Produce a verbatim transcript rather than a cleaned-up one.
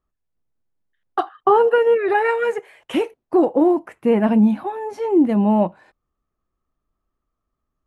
あ、ほんとに羨ましい。結構多くて、なんか日本人でも